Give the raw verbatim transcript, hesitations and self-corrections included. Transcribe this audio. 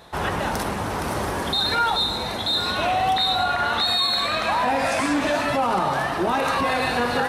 Execution foul. White check number